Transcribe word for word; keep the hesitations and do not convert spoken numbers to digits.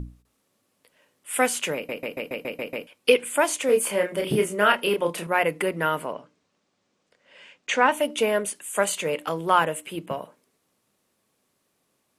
Frustrate. It frustrates him that he is not able to write a good novel. Traffic jams frustrate a lot of people.